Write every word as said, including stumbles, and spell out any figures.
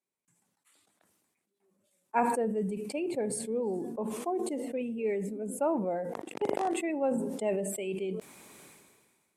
After the dictator's rule of forty-three years was over, the country was devastated.